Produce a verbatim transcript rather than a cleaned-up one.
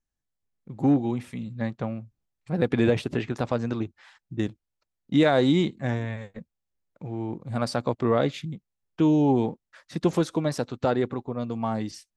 Google, enfim, né? Então, vai depender da estratégia que ele está fazendo ali, dele. E aí, é, o, em relação a copyright, tu, se tu fosse começar, tu estaria procurando mais